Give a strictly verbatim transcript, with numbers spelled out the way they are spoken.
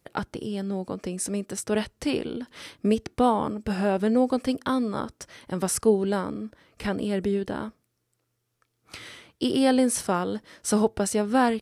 att det är någonting som inte står rätt till. Mitt barn behöver någonting annat än vad skolan kan erbjuda. I Elins fall så hoppas jag verkligen